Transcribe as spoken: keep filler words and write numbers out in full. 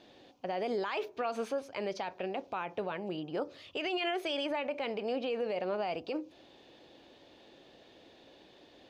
അതായത് life processes എന്ന ചാപ്റ്ററിൻ്റെ പാർട്ട് വൺ വീഡിയോ. ഇതിങ്ങനൊരു സീരീസ് ആയിട്ട് കണ്ടിന്യൂ ചെയ്ത് വരുന്നതായിരിക്കും.